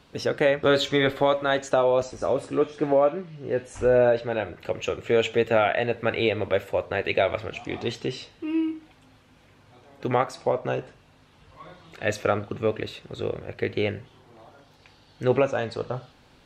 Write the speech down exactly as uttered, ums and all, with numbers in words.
Ist okay. So, jetzt spielen wir Fortnite. Star Wars ist ausgelutscht geworden. Jetzt, äh, ich meine, kommt schon. Früher oder später endet man eh immer bei Fortnite, egal was man spielt, richtig? Hm. Du magst Fortnite? Er ist verdammt gut, wirklich. Also, er killt jeden. Nur Platz eins, oder?